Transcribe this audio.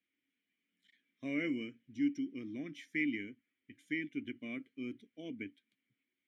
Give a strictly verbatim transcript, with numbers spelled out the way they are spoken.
However, due to a launch failure, it failed to depart Earth orbit.